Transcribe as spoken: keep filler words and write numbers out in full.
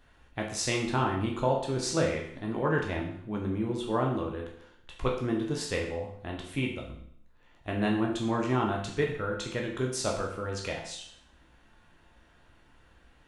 At the same time he called to his slave, and ordered him, when the mules were unloaded, to put them into the stable, and to feed them, and then went to Morgiana to bid her to get a good supper for his guest.